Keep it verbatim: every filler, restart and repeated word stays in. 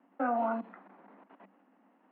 so on.